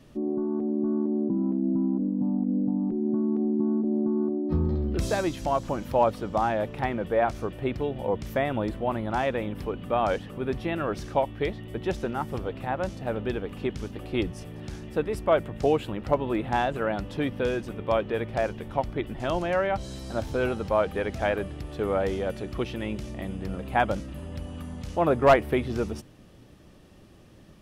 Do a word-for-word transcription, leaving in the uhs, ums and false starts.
The Savage five point five Surveyor came about for people or families wanting an eighteen foot boat with a generous cockpit, but just enough of a cabin to have a bit of a kip with the kids. So this boat proportionally probably has around two thirds of the boat dedicated to cockpit and helm area, and a third of the boat dedicated to, a, uh, to cushioning and in the cabin. One of the great features of the